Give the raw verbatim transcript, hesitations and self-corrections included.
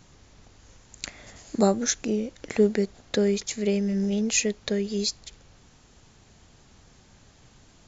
бабушки любят то есть время меньше то есть